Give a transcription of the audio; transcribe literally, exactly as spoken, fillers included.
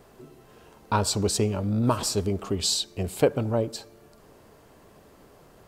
And so we're seeing a massive increase in fitment rate.